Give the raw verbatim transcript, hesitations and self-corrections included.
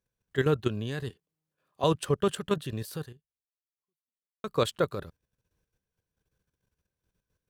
ଜଟିଳ ଦୁନିଆରେ ଆଉ ଛୋଟ ଛୋଟ ଜିନିଷରେ କଷ୍ଟକର।